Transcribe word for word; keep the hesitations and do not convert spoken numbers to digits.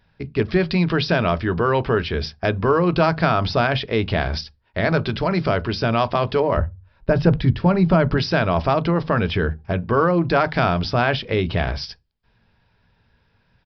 Get fifteen percent off your Burrow purchase at burrow.com slash ACAST and up to twenty-five percent off outdoor. That's up to twenty-five percent off outdoor furniture at burrow.com slash ACAST.